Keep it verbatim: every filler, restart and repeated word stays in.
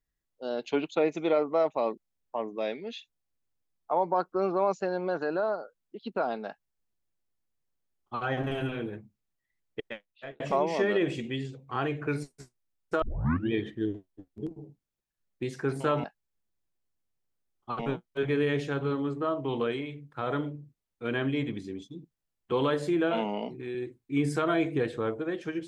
E, çocuk sayısı biraz daha faz- fazlaymış. Ama baktığın zaman senin mesela iki tane. Aynen öyle. Ya Hiç çünkü şöyle kalmadı. bir şey, biz hani kırsal yaşıyorduk. Biz kırsal Hı, hı, bölgede yaşadığımızdan dolayı tarım önemliydi bizim için. Dolayısıyla hı. e, insana ihtiyaç vardı ve çocuk